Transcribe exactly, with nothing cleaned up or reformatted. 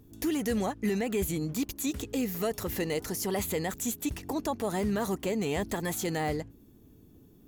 Tous les deux mois, le magazine Diptyque est votre fenêtre sur la scène artistique contemporaine marocaine et internationale.